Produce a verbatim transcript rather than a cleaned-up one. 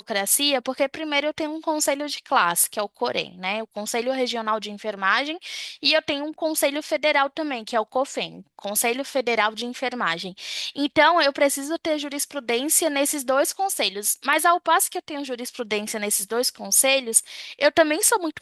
burocracia, porque primeiro eu tenho um conselho de classe, que é o COREN, né? O Conselho Regional de Enfermagem, e eu tenho um conselho federal também, que é o COFEN, Conselho Federal de Enfermagem. Então, eu preciso ter jurisprudência nesses dois conselhos, mas ao passo que eu tenho jurisprudência nesses dois conselhos, eu também sou muito